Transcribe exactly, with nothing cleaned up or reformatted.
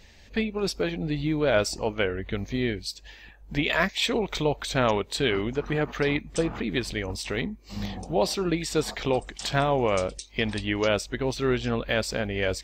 People, especially in the U S, are very confused. The actual Clock Tower two that we have played previously on stream was released as Clock Tower in the U S because the original S N E S